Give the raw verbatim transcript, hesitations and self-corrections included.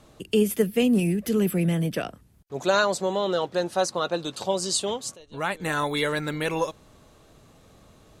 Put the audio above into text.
is the venue delivery manager. Donc là, en ce moment, on est en pleine phase qu'on appelle de transition. Right now, we are in the middle of